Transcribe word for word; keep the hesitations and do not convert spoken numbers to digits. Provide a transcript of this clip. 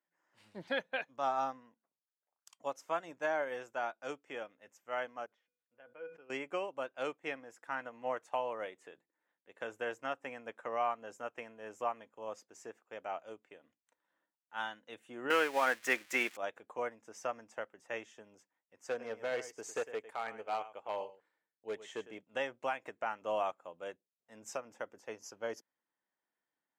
But um, what's funny there is that opium, it's very much, they're both illegal, but opium is kind of more tolerated because there's nothing in the Quran, there's nothing in the Islamic law specifically about opium. And if you really want to dig deep, like according to some interpretations, it's only a very specific kind of alcohol, which should be, they've blanket banned all alcohol, but in some interpretations, it's a very